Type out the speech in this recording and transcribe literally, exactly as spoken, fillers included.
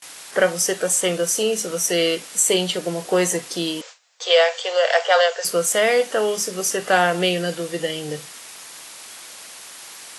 pra você tá sendo assim, se você sente alguma coisa que, que é aquilo, aquela é a pessoa certa, ou se você tá meio na dúvida ainda.